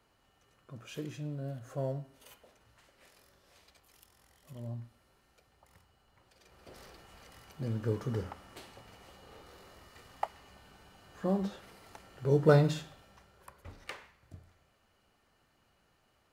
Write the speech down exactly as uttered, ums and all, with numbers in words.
composition uh, foam. Um, then we go to the front, the bow planes.